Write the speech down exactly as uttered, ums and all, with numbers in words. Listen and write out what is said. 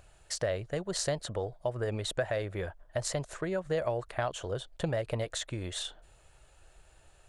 Next day, they were sensible of their misbehaviour and sent three of their old counsellors to make an excuse.